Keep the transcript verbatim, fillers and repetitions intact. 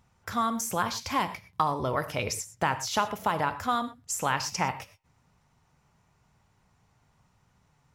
com slash tech, all lowercase. That's shopify.com slash tech.